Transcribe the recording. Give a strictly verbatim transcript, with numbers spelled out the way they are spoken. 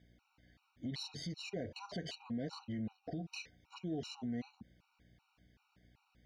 Il est situé à quatre kilomètres du mont Cook, plus haut sommet.